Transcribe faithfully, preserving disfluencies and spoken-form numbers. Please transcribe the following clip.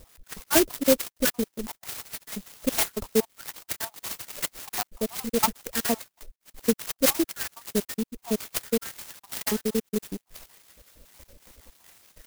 I clicked the